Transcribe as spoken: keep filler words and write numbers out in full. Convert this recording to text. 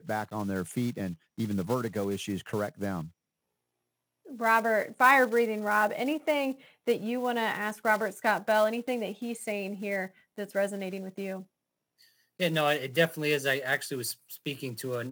back on their feet, and even the vertigo issues, correct them. Robert, fire breathing Rob, anything that you want to ask Robert Scott Bell, anything that he's saying here that's resonating with you? Yeah, no, it definitely is. I actually was speaking to a,